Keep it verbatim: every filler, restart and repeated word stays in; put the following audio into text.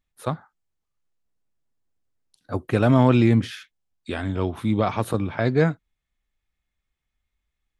صح. او كلامها هو اللي يمشي، يعني لو في بقى حصل حاجة.